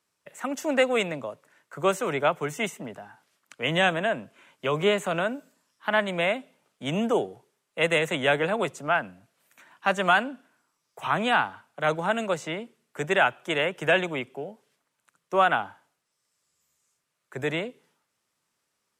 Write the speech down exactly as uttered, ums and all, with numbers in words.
상충되고 있는 것, 그것을 우리가 볼 수 있습니다. 왜냐하면은 여기에서는 하나님의 인도에 대해서 이야기를 하고 있지만, 하지만 광야라고 하는 것이 그들의 앞길에 기다리고 있고, 또 하나 그들이